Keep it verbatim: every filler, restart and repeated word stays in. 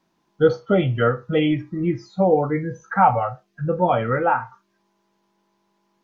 The stranger placed his sword in its scabbard, and the boy relaxed.